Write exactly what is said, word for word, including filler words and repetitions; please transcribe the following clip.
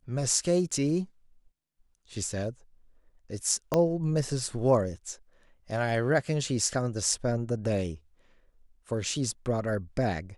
"Miss Katie," she said, "it's old Missus Worrett, and I reckon she's come to spend the day, for she's brought our bag.